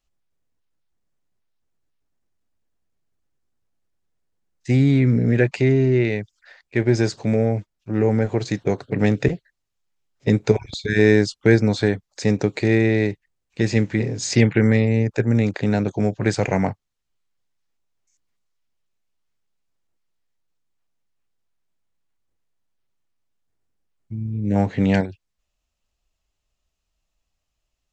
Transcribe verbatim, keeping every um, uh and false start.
Sí, mira que, que pues es como lo mejorcito actualmente. Entonces, pues no sé, siento que, que siempre, siempre me terminé inclinando como por esa rama. No, genial.